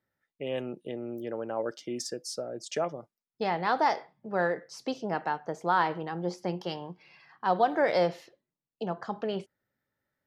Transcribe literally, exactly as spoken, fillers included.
And in, you know, in our case, it's uh, it's Java. Yeah, now that we're speaking about this live, you know, I'm just thinking, I wonder if, you know, companies